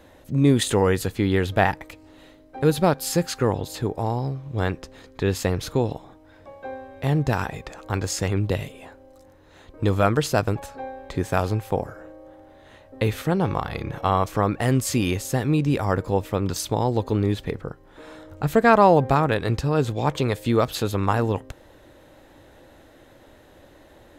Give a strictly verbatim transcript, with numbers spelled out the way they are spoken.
news stories a few years back. It was about six girls who all went to the same school and died on the same day, November seventh, two thousand four. A friend of mine uh, from N C sent me the article from the small local newspaper. I forgot all about it until I was watching a few episodes of My Little